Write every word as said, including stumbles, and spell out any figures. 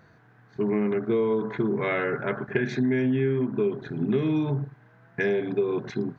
So we're going to go to our application menu, go to new, and go to